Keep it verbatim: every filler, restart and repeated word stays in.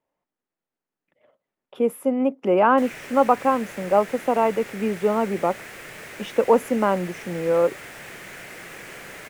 Kesinlikle. Yani şuna bakar mısın? Galatasaray'daki vizyona bir bak. İşte Osimhen düşünüyor.